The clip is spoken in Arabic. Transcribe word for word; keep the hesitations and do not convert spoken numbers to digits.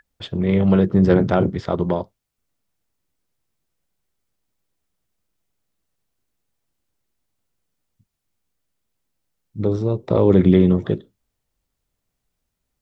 عشان ايه هما الاتنين زي ما انت عارف بيساعدوا بعض. بالظبط، او رجلين وكده.